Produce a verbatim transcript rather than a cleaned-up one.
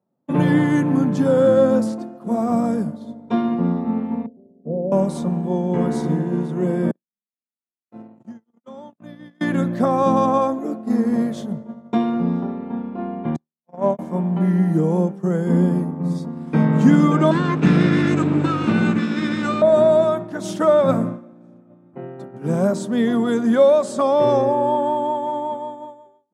Lead majestic choirs, awesome voices raise. You don't need a congregation to offer me your praise. You don't need a mighty orchestra to bless me with your song.